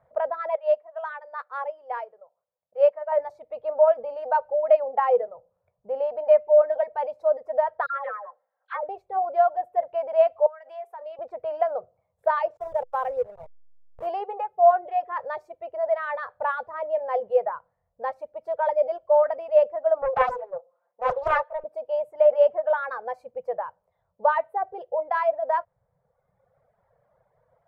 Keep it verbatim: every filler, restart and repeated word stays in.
പ്രധാന രേഖകളാണെന്ന് അറിയില്ലായിരുന്നു. രേഖകൾ നശിപ്പിക്കുമ്പോൾ ദിലീപ് കൂടെ ഉണ്ടായിരുന്നു. ദിലീപിന്റെ ഫോണുകൾ പരിശോധിച്ചത് താനാണ്. അന്വേഷണ ഉദ്യോഗസ്ഥർക്കെതിരെ കോടതിയെ സമീപിച്ചിട്ടില്ലെന്നും സായ് ശങ്കർ പറഞ്ഞിരുന്നു. ദിലീപിന്റെ ഫോൺ രേഖ നശിപ്പിക്കുന്നതിനാണ് പ്രാധാന്യം നൽകിയത്. നശിപ്പിച്ചു കളഞ്ഞതിൽ കോടതി രേഖകളും ഉണ്ടായിരുന്നു. നടിയെ ആക്രമിച്ച കേസിലെ രേഖകളാണ് നശിപ്പിച്ചത്. വാട്സാപ്പിൽ ഉണ്ടായിരുന്നത്